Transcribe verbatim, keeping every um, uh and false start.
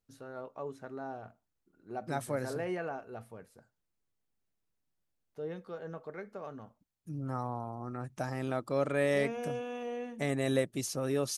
a, a usar la, la La princesa fuerza. Leia la, la fuerza. ¿Estoy en, co- en lo correcto o no? No, no estás en lo correcto. ¿Qué? En el episodio